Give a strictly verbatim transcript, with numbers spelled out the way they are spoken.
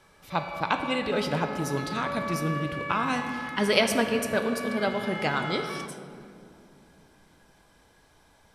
Ver- verabredet ihr euch oder habt ihr so einen Tag, habt ihr so ein Ritual? Also erstmal geht es bei uns unter der Woche gar nicht.